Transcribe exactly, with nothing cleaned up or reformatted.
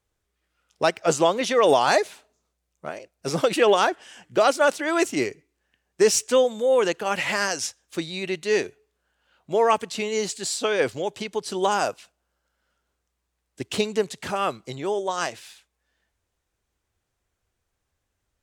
Like, as long as you're alive, right? As long as you're alive, God's not through with you. There's still more that God has for you to do. More opportunities to serve, more people to love. The kingdom to come in your life.